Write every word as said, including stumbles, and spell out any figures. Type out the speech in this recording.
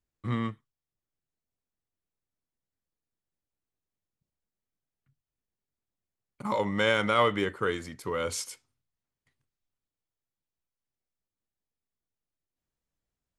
Hmm. Oh man, that would be a crazy twist.